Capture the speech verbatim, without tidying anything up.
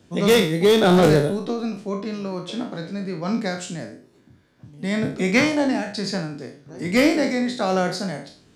Two thousand ఫోర్టీన్లో వచ్చిన ప్రతినిధి వన్ క్యాప్షన్ అది. నేను ఎగైన్ అని యాడ్ చేశాను అంతే. ఎగైన్ అగైన్స్ట్ ఆల్ ఆర్ట్స్ అని యాడ్